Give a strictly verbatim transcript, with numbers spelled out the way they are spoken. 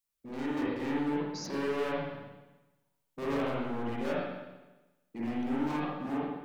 yerekeye Sera babahanurira ibinyoma mu